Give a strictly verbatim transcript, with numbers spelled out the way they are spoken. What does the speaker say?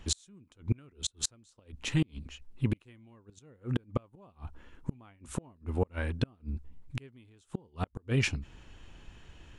soon took notice of some slight change. He became more reserved, and Bavois, whom I informed of what I had done, gave me his full approbation.